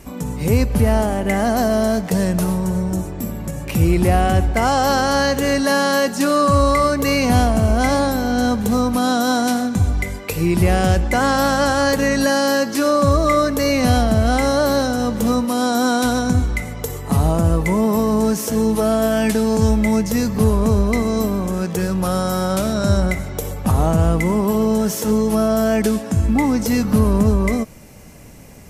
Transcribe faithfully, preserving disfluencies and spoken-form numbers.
हे प्यारा घनो खिल्या तारला जो ने आभमा खिल्या तारला जो ने आभमा आवो सुवाड़ो मुझ गोदमा आवो सुवाड़ो मुझ गोद।